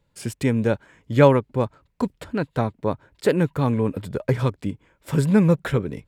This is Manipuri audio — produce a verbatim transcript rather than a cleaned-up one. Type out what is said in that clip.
ꯁꯤꯁꯇꯦꯝꯗ ꯌꯥꯎꯔꯛꯄ ꯀꯨꯞꯊꯅ ꯇꯥꯛꯄ ꯆꯠꯅ-ꯀꯥꯡꯂꯣꯟ ꯑꯗꯨꯗ ꯑꯩꯍꯥꯛꯇꯤ ꯐꯖꯅ ꯉꯛꯈ꯭ꯔꯕꯅꯦ ꯫